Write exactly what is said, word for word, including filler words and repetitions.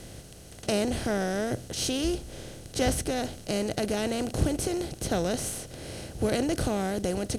and her, she, Jessica, and a guy named Quentin Tillis were in the car. They went to